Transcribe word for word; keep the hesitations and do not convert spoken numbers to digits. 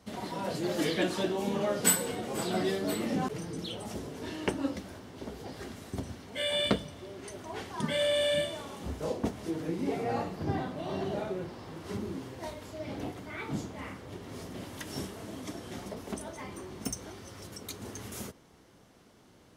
You can say one more.